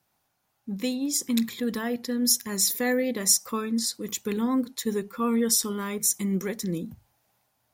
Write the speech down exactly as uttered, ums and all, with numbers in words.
These include items as varied as coins which belonged to the Coriosolites in Brittany.